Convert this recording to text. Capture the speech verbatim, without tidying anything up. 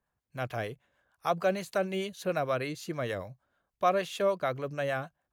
नाथाय आफगानिस्ताननि सोनाबारि सिमायाव पारस्य गाग्लोबनाया